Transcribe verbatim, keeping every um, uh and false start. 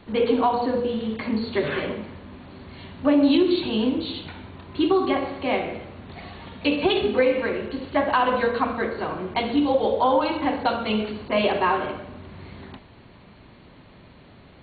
they can also be constricting. When you change, people get scared. It takes bravery to step out of your comfort zone, and people will always have something to say about it.